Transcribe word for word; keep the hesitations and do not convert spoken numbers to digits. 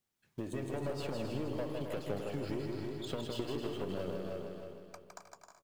Les informations biographiques à ton sujet sont tirées de son œuvre.